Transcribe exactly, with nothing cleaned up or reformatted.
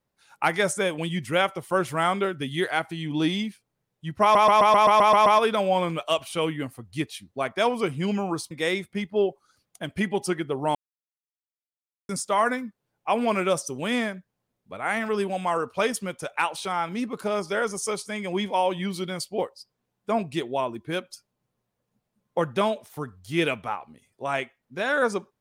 I guess that when you draft the first rounder the year after you leave, you probably, probably, probably don't want them to upshow you and forget you. Like, that was a human response gave people, and people took it the wrong. In starting, I wanted us to win, but I ain't really want my replacement to outshine me, because there's a such thing, and we've all used it in sports. Don't get Wally pipped, or don't forget about me. Like, there is a